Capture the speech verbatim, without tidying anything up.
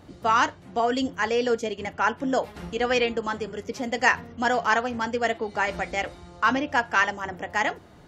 Bar, bowling అలేలో జరిగిన కాల్పుల్లో ఇరవై రెండు మంది మృతి చెందగా మరో అరవై మంది వరకు గాయపడ్డారు. అమెరికా కాలమానం ప్రకారం